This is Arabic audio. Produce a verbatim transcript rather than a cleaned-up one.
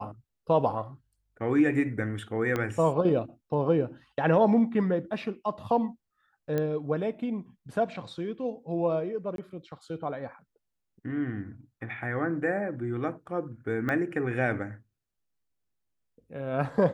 طبعا. قوية جدا، مش قوية بس. طاغية طاغية، يعني هو ممكن ما يبقاش الأضخم، آه، ولكن بسبب شخصيته هو يقدر يفرض شخصيته على أي حد. امم الحيوان ده بيلقب بملك الغابة. آه،